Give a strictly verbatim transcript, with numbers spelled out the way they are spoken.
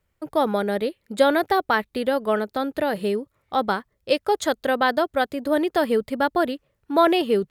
ଙ୍କ ମନରେ ଜନତା ପାର୍ଟିର ଗଣତନ୍ତ୍ର ହେଉ ଅବା ଏକଛତ୍ରବାଦ ପ୍ରତିଧ୍ୱନିତ ହେଉଥିବା ପରି ମନେ ହେଉ